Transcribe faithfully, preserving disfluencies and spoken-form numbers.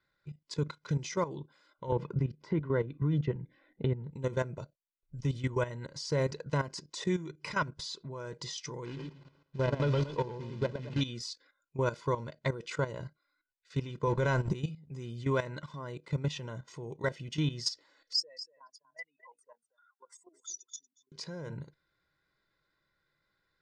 It took control of the Tigray region in November. The U N said that two camps were destroyed, where most of the refugees were from Eritrea. Filippo Grandi, the U N High Commissioner for Refugees, said that many of them were forced to return.